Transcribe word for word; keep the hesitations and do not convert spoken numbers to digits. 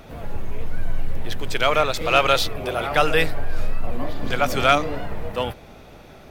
Escuchen ahora las palabras del alcalde de la ciudad, don